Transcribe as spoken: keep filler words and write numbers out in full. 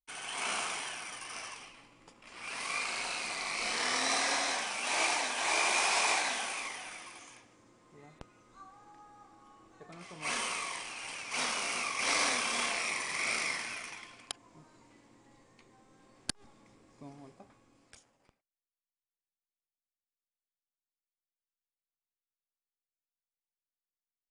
Ya. Tekan semua. Kontak.